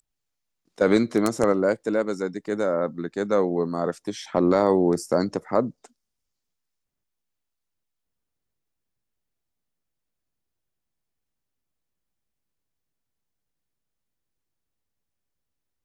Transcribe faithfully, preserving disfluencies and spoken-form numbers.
طب انت مثلا لعبت لعبة زي دي كده قبل كده وما عرفتش حلها واستعنت بحد؟